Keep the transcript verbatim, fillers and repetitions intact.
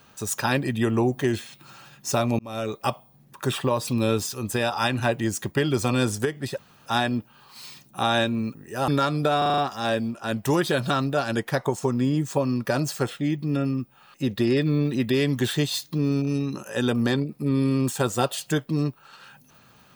Es ist kein ideologisch, sagen wir mal, abgeschlossenes und sehr einheitliches Gebilde, sondern es ist wirklich ein ein ja, einander, ein ein Durcheinander, eine Kakophonie von ganz verschiedenen Ideen, Ideen, Geschichten, Elementen, Versatzstücken.